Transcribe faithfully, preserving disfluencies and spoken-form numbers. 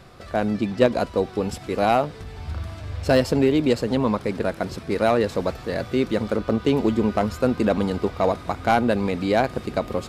gerakan zigzag ataupun spiral. Saya sendiri biasanya memakai gerakan spiral ya sobat kreatif. Yang terpenting ujung tungsten tidak menyentuh kawat pakan dan media ketika proses